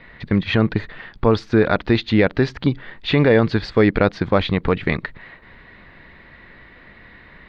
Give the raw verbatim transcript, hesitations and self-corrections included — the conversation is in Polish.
siedemdziesiątych polscy artyści i artystki sięgający w swojej pracy właśnie po dźwięk.